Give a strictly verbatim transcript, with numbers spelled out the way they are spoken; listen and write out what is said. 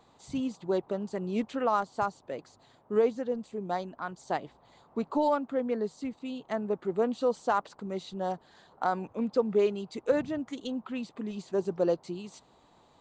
seized weapons and neutralized suspects, residents remain unsafe. We call on Premier Lesufi and the Provincial S A P S Commissioner um, Umtombeni to urgently increase police visibilities